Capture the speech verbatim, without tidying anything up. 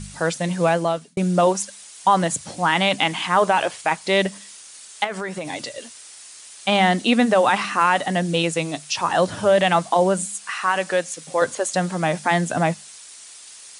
person who I loved the most on this planet and how that affected everything I did. And even though I had an amazing childhood and I've always had a good support system from my friends and my